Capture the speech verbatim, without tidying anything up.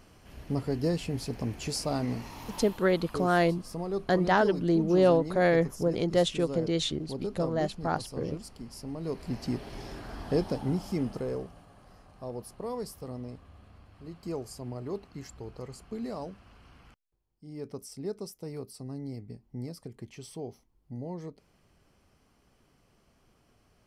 A temporary decline undoubtedly will occur when industrial conditions become less prosperous. Это не химтрейл. А вот с правой стороны летел самолет и что-то распылял. И этот след остается на небе несколько часов. Может